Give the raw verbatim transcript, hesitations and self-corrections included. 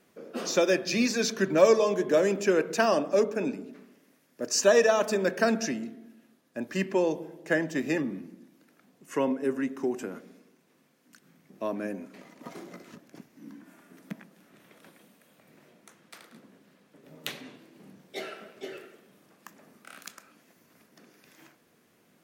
so that Jesus could no longer go into a town openly, but stayed out in the country, and people came to him from every quarter. Amen.